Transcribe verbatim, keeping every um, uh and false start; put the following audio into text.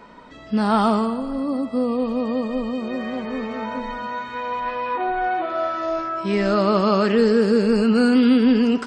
나오고 여름은